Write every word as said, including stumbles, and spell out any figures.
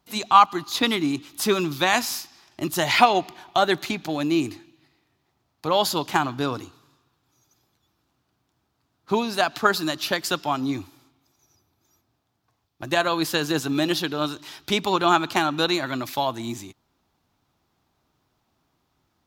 the opportunity to invest and to help other people in need, but also accountability. Who is that person that checks up on you? My dad always says this, a minister doesn't, people who don't have accountability are going to fall the easiest.